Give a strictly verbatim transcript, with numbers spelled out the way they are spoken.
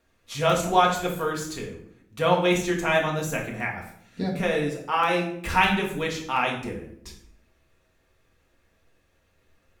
Just watch the first two. Don't waste your time on the second half. Yeah. Because I kind of wish I didn't.